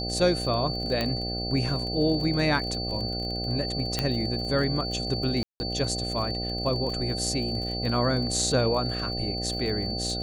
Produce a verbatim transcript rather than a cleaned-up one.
So far, then, we have all we may act upon, and let me tell you that very much of the beliefs are justified by what we have seen in our own so unhappy experience.